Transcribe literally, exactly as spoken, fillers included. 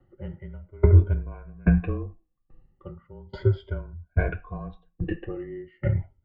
an inoperable environmental control system had caused deterioration.